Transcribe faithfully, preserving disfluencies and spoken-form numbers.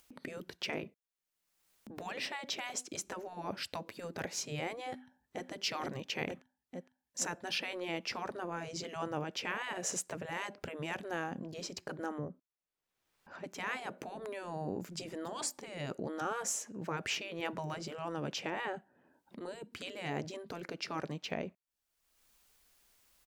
пьют чай. Большая часть из того, что пьют россияне, это черный чай. Соотношение черного и зеленого чая составляет примерно десять к одному. Хотя я помню, в девяностые у нас вообще не было зеленого чая, мы пили один только черный чай.